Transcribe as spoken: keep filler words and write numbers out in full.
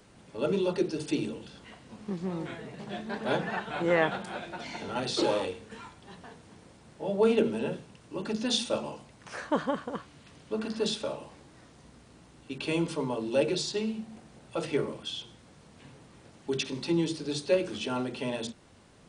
Well, let me look at the field. Mm-hmm. Right? Yeah. And I say, oh, wait a minute. Look at this fellow. Look at this fellow. He came from a legacy of heroes, which continues to this day, because John McCain has